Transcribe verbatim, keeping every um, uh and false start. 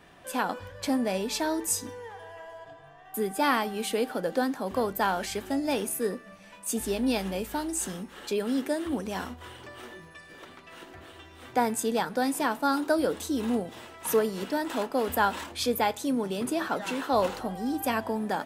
鞘称为梢鳍。子架与水口的端头构造十分类似，其截面为方形，只用一根木料，但其两端下方都有剔木，所以端头构造是在剔木连接好之后统一加工的。